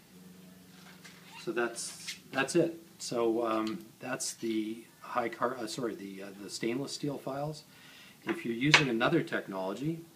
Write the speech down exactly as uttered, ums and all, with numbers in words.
So that's that's it. So um, that's the high car. Uh, sorry, the uh, the stainless steel files. If you're using another technology,